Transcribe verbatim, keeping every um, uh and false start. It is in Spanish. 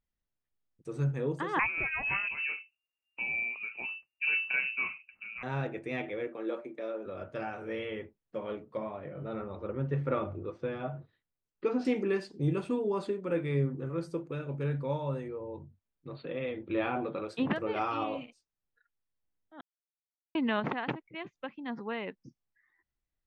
Entonces me gusta eso. Ah, Nada que tenga que ver con lógica de lo de atrás de todo el código. No, no, no, solamente frontend. O sea, cosas simples. Y lo subo así para que el resto pueda copiar el código. No sé, emplearlo tal vez en ¿y otro dónde? lado. Y, bueno, o sea, hace creas páginas web.